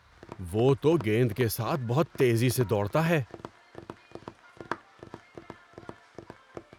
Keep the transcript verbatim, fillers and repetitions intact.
وہ تو گیند کے ساتھ بہت تیزی سے دوڑتا ہے!